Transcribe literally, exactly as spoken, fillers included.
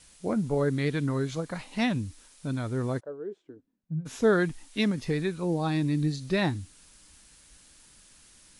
One boy made a noise like a hen, another like a rooster, and the third imitated a lion in his den.